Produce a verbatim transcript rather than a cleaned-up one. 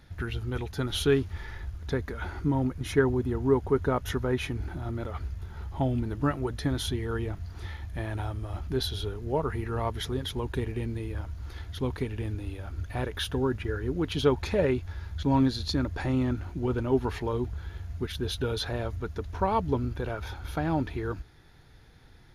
Of Middle Tennessee. I'll take a moment and share with you a real quick observation. I'm at a home in the Brentwood, Tennessee area, and um, uh, this is a water heater. Obviously, it's located in the uh, it's located in the uh, attic storage area, which is okay as long as it's in a pan with an overflow, which this does have. But the problem that I've found here